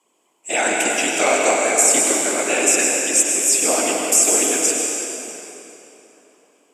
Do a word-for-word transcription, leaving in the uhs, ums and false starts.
È anche citata nel sito canadese Istruzioni psoriasi.